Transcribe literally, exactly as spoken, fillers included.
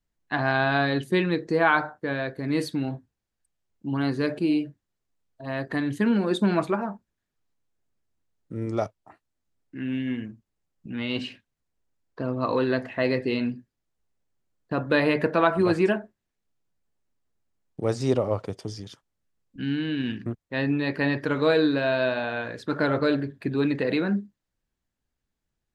آه الفيلم بتاعك آه كان اسمه منى زكي. آه كان الفيلم اسمه المصلحة. مم، لا. مم. ماشي. طب هقول لك حاجة تاني. طب هي كانت طالعة فيه براحتك. وزيرة. وزيرة، اه كانت وزيرة. مم. مم. كان كانت رجاء ال- آه، اسمها كان رجاء الكدواني تقريبا.